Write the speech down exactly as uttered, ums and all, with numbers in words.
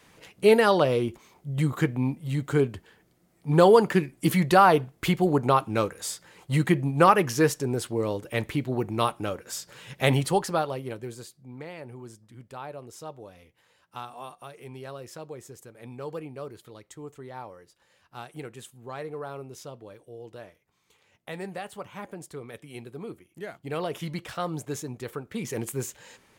In L A, you could, you could, no one could, if you died, people would not notice. You could not exist in this world and people would not notice. And he talks about, like, you know, there's this man who was, who died on the subway, uh, uh, in the L A subway system, and nobody noticed for like two or three hours, uh, you know, just riding around in the subway all day. And then that's what happens to him at the end of the movie. Yeah. You know, like he becomes this indifferent piece. And it's this